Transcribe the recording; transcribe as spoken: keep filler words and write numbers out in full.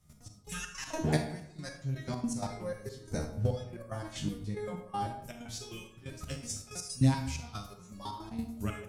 Everything that could have gone sideways with that one interaction with Daniel Bryan, absolutely. It's a snapshot of mine. Right.